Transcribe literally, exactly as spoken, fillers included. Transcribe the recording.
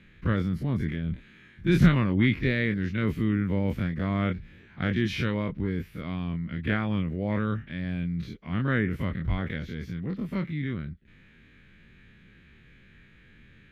presents once again. This time on a weekday, and there's no food involved, thank God. I did show up with um, a gallon of water, and I'm ready to fucking podcast, Jason. What the fuck are you doing?